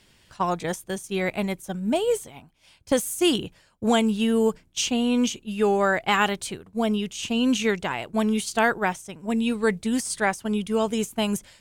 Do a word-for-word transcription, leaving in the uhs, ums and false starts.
gynecologist this year, and it's amazing to see when you change your attitude, when you change your diet, when you start resting, when you reduce stress, when you do all these things,